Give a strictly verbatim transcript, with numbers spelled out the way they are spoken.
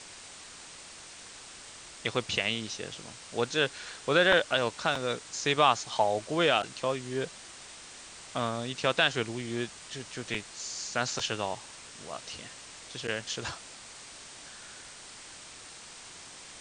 也会便宜一些，是吗？我这我在这儿，哎呦，看个 C bus 好贵啊，一条鱼，嗯，一条淡水鲈鱼就就得三四十刀，我天，这是人吃的。